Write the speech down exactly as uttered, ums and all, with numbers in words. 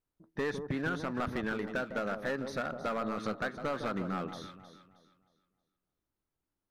Té espines amb la finalitat de defensa davant els atacs dels animals.